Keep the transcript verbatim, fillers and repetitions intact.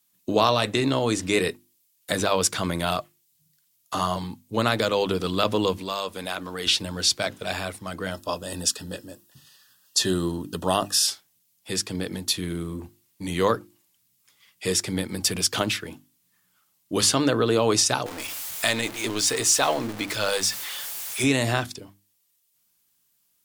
while I didn't always get it as I was coming up, um, when I got older, the level of love and admiration and respect that I had for my grandfather and his commitment to the Bronx, his commitment to New York, his commitment to this country was something that really always sat with me. And it, it was it sat with me because he didn't have to.